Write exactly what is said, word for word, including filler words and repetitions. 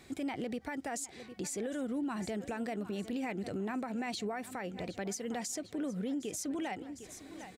internet lebih pantas di seluruh rumah dan pelanggan mempunyai pilihan untuk menambah mesh Wi-Fi daripada serendah sepuluh ringgit sebulan.